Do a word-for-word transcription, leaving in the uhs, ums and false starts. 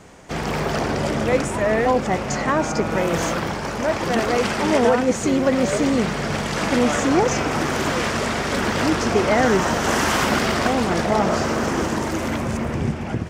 Racer. Oh, fantastic race. Look at the race. Oh, what do you see? What do you see? Can you see it? Into the end. Oh my gosh.